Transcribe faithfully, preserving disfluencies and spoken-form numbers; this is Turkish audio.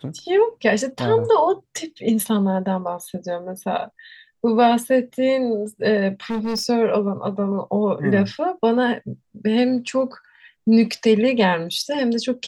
Yok ya, işte tam Ha. da o tip insanlardan bahsediyorum. Mesela bu bahsettiğin e, profesör olan adamın o Hı. lafı bana hem çok nükteli gelmişti hem de çok